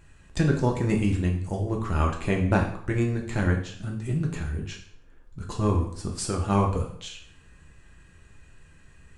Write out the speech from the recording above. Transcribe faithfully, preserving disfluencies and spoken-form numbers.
Ten o'clock in the evening all the crowd came back, bringing the carriage, and in the carriage the clothes of Sir Hawerburch.